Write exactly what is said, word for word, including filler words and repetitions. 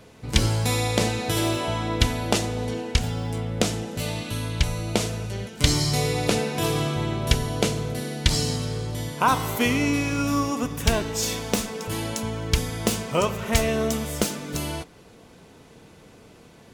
I feel the touch of hands